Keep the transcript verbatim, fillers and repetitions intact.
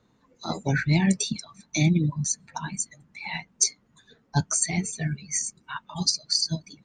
A variety of animal supplies and pet accessories are also sold in